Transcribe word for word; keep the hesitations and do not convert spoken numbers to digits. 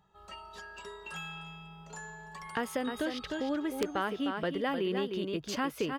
असंतुष्ट पूर्व सिपाही बदला लेने की इच्छा से